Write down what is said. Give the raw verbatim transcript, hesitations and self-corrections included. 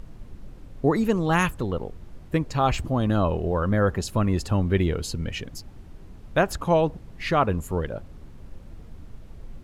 Or even laughed a little. Think Tosh point oh or America's Funniest Home Video submissions. That's called schadenfreude.